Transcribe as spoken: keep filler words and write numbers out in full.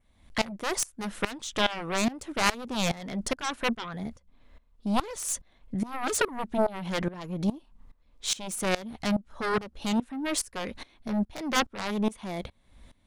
At this the French doll ran to Raggedy Ann and took off her bonnet. "Yes, there is a whoop in your head, Raggedy," she said, and pulled a pin from her skirt and pinned up Raggedy's head.